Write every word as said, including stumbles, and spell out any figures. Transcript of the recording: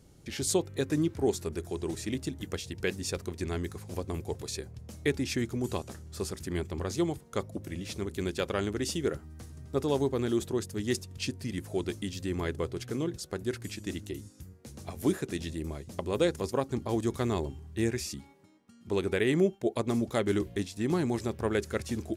ти шестьсот – это не просто декодер-усилитель и почти пять десятков динамиков в одном корпусе. Это еще и коммутатор с ассортиментом разъемов, как у приличного кинотеатрального ресивера. На тыловой панели устройства есть четыре входа эйч ди эм ай два точка ноль с поддержкой четыре кей. А выход эйч ди эм ай обладает возвратным аудиоканалом эй ар си. Благодаря ему по одному кабелю эйч ди эм ай можно отправлять картинку